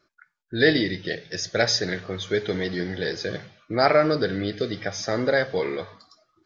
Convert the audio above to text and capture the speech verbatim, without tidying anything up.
Le liriche, espresse nel consueto medio inglese, narrano del mito di Cassandra e Apollo.